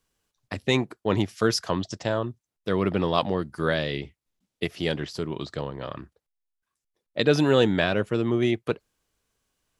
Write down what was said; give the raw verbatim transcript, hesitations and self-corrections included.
I think when he first comes to town, there would have been a lot more gray if he understood what was going on. It doesn't really matter for the movie, but